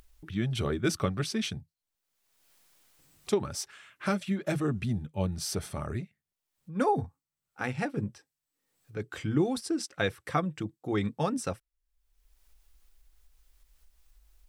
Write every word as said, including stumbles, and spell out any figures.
you enjoy this conversation. Thomas, have you ever been on safari? No, I haven't. The closest I've come to going on safari